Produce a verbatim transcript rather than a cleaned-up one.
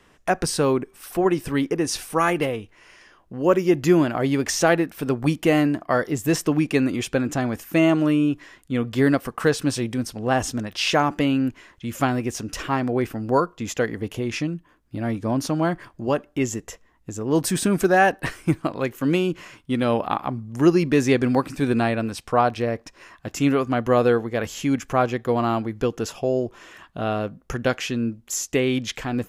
episode forty-three. It is Friday. What are you doing? Are you excited for the weekend? Or is this the weekend that you're spending time with family, you know, gearing up for Christmas? Are you doing some last minute shopping? Do you finally get some time away from work? Do you start your vacation? You know, are you going somewhere? What is it? Is it a little too soon for that? You know, like for me, you know, I'm really busy. I've been working through the night on this project. I teamed up with my brother. We got a huge project going on. We built this whole uh, production stage kind of